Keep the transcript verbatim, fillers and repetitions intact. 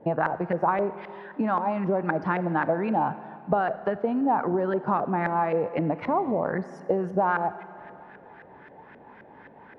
of that because I, you know, I enjoyed my time in that arena. But the thing that really caught my eye in the cow horse is that